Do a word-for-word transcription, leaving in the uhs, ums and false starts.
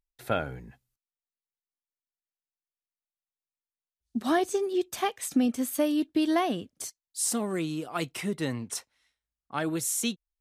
phone. Why didn't you text me to say you'd be late? Sorry, I couldn't. I was seeking